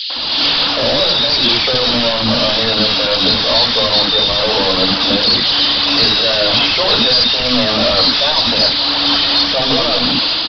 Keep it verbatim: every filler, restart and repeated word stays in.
One of the things that showed me on uh, here that uh, also I want to get my oil on it is uh, short testing and uh, bow testing. So I'm going to